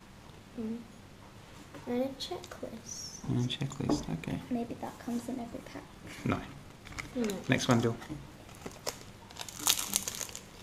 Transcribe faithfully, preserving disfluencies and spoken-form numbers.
Mm. And a checklist. And a checklist, okay. Maybe that comes in every pack. No. Mm. Next one, Dill.